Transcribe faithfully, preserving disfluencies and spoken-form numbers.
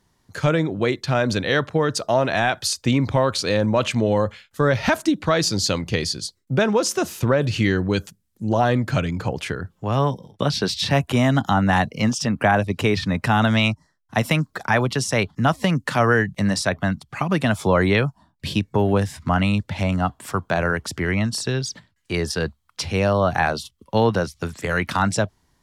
cutting wait times in airports, on apps, theme parks, and much more for a hefty price in some cases. Ben, what's the thread here with line cutting culture? Well, let's just check in on that instant gratification economy. I think I would just say nothing covered in this segment is probably going to floor you. People with money paying up for better experiences is a tale as old as the very concept.